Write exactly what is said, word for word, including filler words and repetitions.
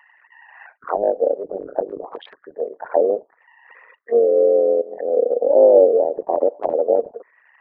على تقريبا من قبل ما اخش ابتدائي. تخيل. آه يعني اتعرفنا على بعض